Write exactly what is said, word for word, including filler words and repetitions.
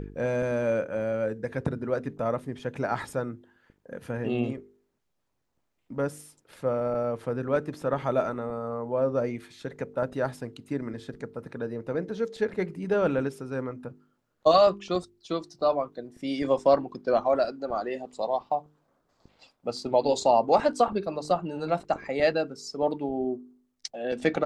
آه، آه، الدكاترة دلوقتي بتعرفني بشكل احسن. آه، امم. فاهمني. بس ف... فدلوقتي بصراحة لا، انا وضعي في الشركة بتاعتي احسن كتير من الشركة بتاعتك القديمة. طب انت شفت شركة جديدة ولا لسه زي ما انت؟ اه، شفت شفت طبعا، كان في ايفا فارم كنت بحاول اقدم عليها بصراحة. بس الموضوع صعب. واحد صاحبي كان نصحني ان انا افتح عيادة، بس برضو آه، فكرة